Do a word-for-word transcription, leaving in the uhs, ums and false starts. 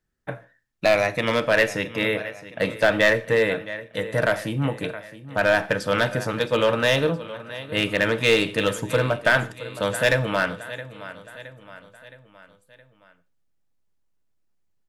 La verdad es que no me parece que hay que cambiar este, este racismo que para las personas que son de color negro, eh, créeme que, que lo sufren bastante, son seres humanos.